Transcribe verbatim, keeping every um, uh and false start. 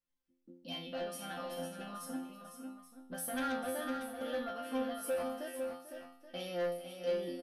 يعني بقاله سنة أو سنتين مثلا. بس أنا عامة كل ما بفهم نفسي أكتر